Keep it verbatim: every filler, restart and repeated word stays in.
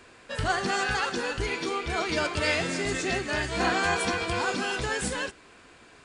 Fala lá, meu amigo meu, e eu trece de na casa.